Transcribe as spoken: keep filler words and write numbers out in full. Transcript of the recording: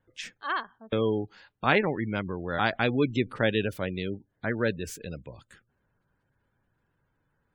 Ah. Okay. So I don't remember where. I, I would give credit if I knew. I read this in a book.